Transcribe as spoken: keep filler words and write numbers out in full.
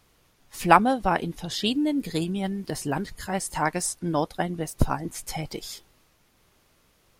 Flamme war in verschiedenen Gremien des Landkreistages Nordrhein-Westfalens tätig.